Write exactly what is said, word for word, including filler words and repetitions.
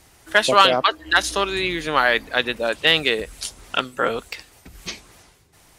Press wrong button. That's totally the reason why I, I did that. Dang it. I'm broke.